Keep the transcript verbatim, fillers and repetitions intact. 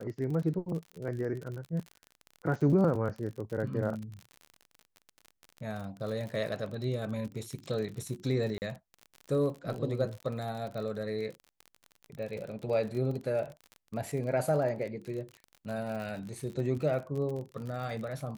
istri Mas itu ngajarin anaknya keras juga nggak Mas gitu kira-kira? Hmm. Ya, kalau yang kayak kata tadi ya main physical, physically tadi ya. Itu aku juga Hmm. pernah kalau dari dari orang tua dulu kita masih ngerasa lah yang kayak gitu ya. Nah, di situ juga aku pernah ibaratnya